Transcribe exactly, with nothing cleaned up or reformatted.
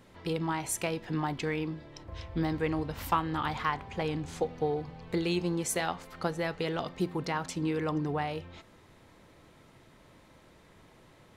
being my escape and my dream, remembering all the fun that I had playing football, believe in yourself because there'll be a lot of people doubting you along the way.